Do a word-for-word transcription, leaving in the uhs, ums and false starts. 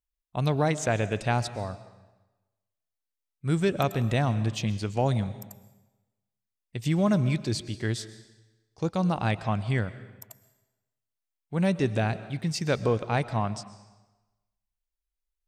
on the right side of the taskbar. Move it up and down to change the volume. If you want to mute the speakers, click on the icon here. When I did that, you can see that both icons